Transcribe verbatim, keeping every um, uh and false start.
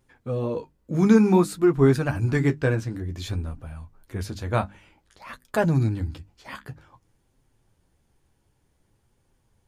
어, 우는 모습을 보여서는 안 되겠다는 생각이 드셨나 봐요. 그래서 제가 약간 우는 연기, 약간